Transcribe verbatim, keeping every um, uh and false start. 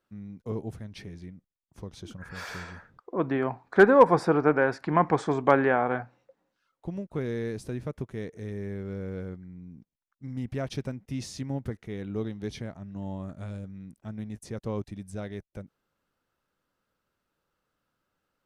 Mm, o, o francesi, forse sono francesi. Oddio, credevo fossero tedeschi, ma posso sbagliare. Comunque sta di fatto che ehm, mi piace tantissimo perché loro invece hanno, ehm, hanno iniziato a utilizzare ta-